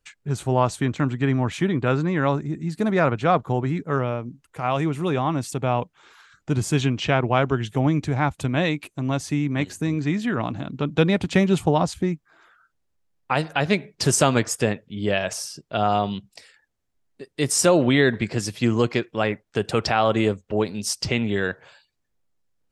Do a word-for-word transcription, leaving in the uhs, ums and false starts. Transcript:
his philosophy in terms of getting more shooting, doesn't he? Or he's going to be out of a job, Colby he, or uh, Kyle. He was really honest about the decision Chad Weiberg is going to have to make unless he makes things easier on him. Doesn't he have to change his philosophy? I, I think to some extent, yes. Um, it's so weird because if you look at like the totality of Boynton's tenure,